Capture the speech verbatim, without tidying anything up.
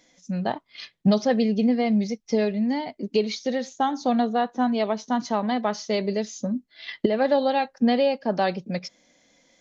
içerisinde nota bilgini ve müzik teorini geliştirirsen sonra zaten yavaştan çalmaya başlayabilirsin. Level olarak nereye kadar gitmek